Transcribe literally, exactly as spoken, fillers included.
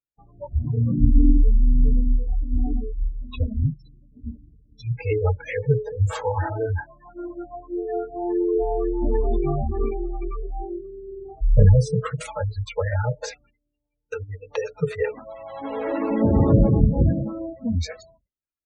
You gave up everything for her. And as it could find its way out, it'll be the death of you.